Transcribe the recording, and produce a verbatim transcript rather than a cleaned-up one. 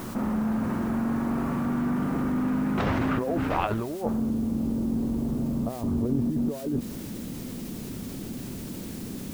Crop, hallo? Ach, wenn ich nicht so alles